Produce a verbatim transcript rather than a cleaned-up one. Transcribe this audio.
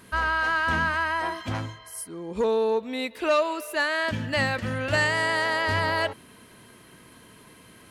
So hold me close and never let